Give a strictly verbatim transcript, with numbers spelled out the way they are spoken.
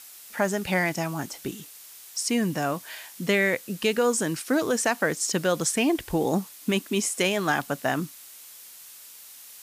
present parent I want to be. Soon, though, their giggles and fruitless efforts to build a sand pool make me stay and laugh with them.